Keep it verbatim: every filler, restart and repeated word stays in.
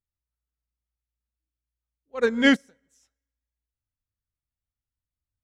What a nuisance.